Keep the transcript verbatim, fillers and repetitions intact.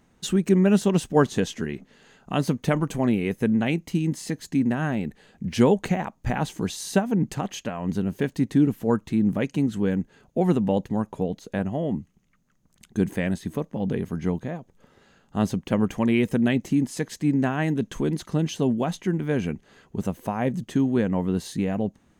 This week in Minnesota sports history. On September twenty-eighth, in nineteen sixty-nine, Joe Kapp passed for seven touchdowns in a fifty-two to fourteen Vikings win over the Baltimore Colts at home. Good fantasy football day for Joe Kapp. On September twenty-eighth, in nineteen sixty-nine, the Twins clinched the Western Division with a five to two win over the Seattle